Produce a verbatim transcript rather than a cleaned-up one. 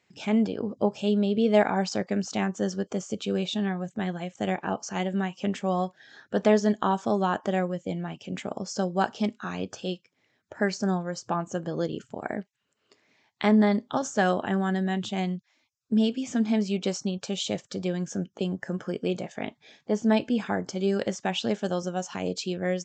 can do. Okay, maybe there are circumstances with this situation or with my life that are outside of my control, but there's an awful lot that are within my control. So what can I take personal responsibility for? And then also I want to mention, maybe sometimes you just need to shift to doing something completely different. This might be hard to do, especially for those of us high achievers